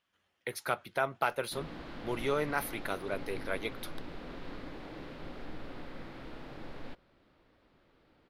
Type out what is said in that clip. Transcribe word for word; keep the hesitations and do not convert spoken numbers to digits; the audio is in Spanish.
Ex-capitán Patterson murió en África durante el trayecto.